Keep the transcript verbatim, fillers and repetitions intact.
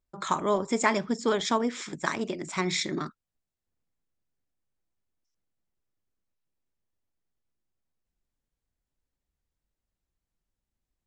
烤肉在家里会做稍微复杂一点的餐食吗？